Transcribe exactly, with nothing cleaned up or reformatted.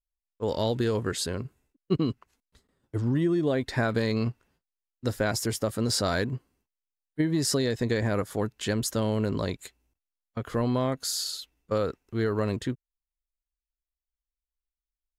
It'll all be over soon. I really liked having the faster stuff on the side. Previously, I think I had a fourth gemstone and like a chrome mox, but we were running two.